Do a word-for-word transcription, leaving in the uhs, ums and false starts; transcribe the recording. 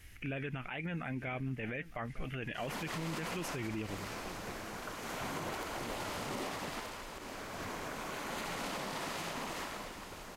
leidet nach eigenen Angaben der Weltbank unter den Auswirkungen der Flussregulierung.